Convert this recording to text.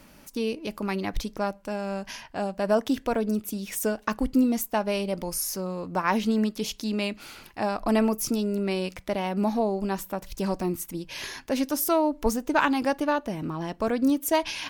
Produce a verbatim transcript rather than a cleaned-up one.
jako mají například ve velkých porodnicích s akutními stavy nebo s vážnými těžkými onemocněními, které mohou nastat v těhotenství. Takže to jsou pozitiva a negativa té malé porodnice